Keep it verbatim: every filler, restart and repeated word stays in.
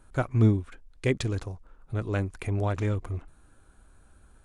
That moved, gaped a little, and at length came widely open.